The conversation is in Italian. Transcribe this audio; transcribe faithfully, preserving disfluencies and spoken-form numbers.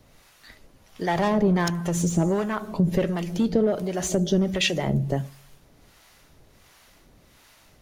La Rari Nantes Savona conferma il titolo della stagione precedente.